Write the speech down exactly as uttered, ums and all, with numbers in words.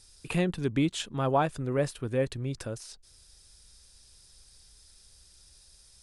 We came to the beach. My wife and the rest were there to meet us.